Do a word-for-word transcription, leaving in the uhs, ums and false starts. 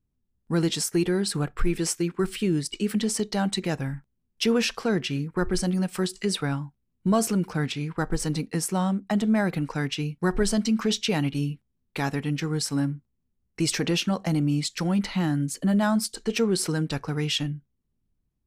Religious leaders who had previously refused even to sit down together, Jewish clergy representing the First Israel, Muslim clergy representing Islam, and American clergy representing Christianity, gathered in Jerusalem. These traditional enemies joined hands and announced the Jerusalem Declaration.